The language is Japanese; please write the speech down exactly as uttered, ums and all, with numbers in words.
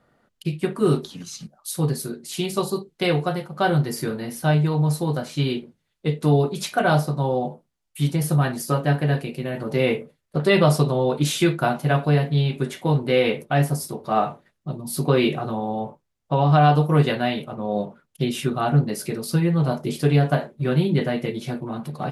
結局、厳しいな。そうです。新卒ってお金かかるんですよね。採用もそうだし、えっと、一からそのビジネスマンに育て上げなきゃいけないので、例えばその一週間寺子屋にぶち込んで挨拶とか、あの、すごい、あの、パワハラどころじゃない、あの、研修があるんですけど、そういうのだって一人当たりよにんでだいたいにひゃくまんとか